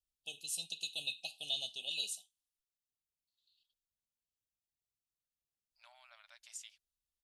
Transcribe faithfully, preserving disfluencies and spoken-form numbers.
porque siento que conectas con la naturaleza. No, la verdad que sí.